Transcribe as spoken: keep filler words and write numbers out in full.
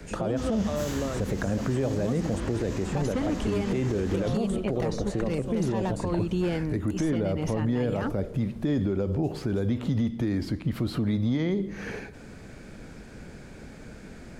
Traversons. Ça fait quand même plusieurs années qu'on se pose la question de l'attractivité de, de la bourse pour, pour ces entreprises. Écoutez, la première attractivité de la bourse, c'est la liquidité. Ce qu'il faut souligner,